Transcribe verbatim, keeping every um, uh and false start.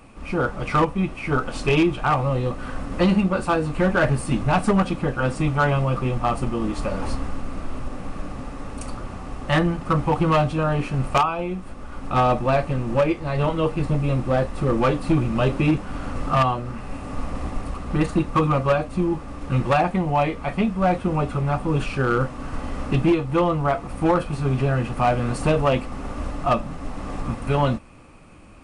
Sure, a trophy, sure, a stage, I don't know, you know, anything but size of character I could see. Not so much a character, I see very unlikely impossibility status. And from Pokemon Generation five, uh, Black and White, and I don't know if he's going to be in Black two or White two, he might be. Um, basically, Pokemon Black two and Black and White, I think Black two and White two, I'm not fully sure. It'd be a villain rep for specifically Generation five, and instead, like, a villain